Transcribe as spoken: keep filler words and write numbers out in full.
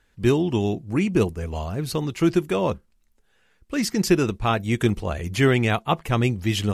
build or rebuild their lives on the truth of God. Please consider the part you can play during our upcoming Vision